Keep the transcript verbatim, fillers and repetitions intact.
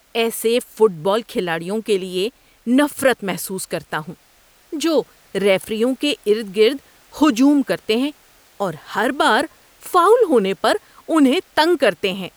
ایسے فٹ بال کھلاڑیوں کے لیے نفرت محسوس کرتا ہوں جو ریفریوں کے ارد گرد ہجوم کرتے ہیں اور ہر بار فاؤل ہونے پر انہیں تنگ کرتے ہیں۔